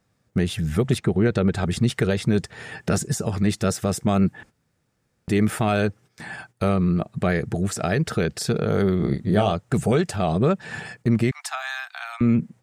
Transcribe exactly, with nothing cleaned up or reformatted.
mich wirklich gerührt. Damit habe ich nicht gerechnet. Das ist auch nicht das, was man in dem Fall ähm, bei Berufseintritt äh, ja gewollt habe. Im Gegenteil, ähm,